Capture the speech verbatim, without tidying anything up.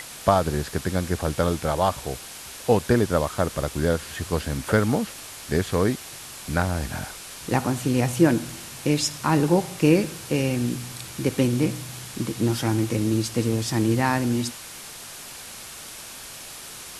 padres que tengan que faltar al trabajo o teletrabajar para cuidar a sus hijos enfermos, de eso hoy nada de nada. La conciliación es algo que eh, depende de, no solamente del Ministerio de Sanidad, del Ministerio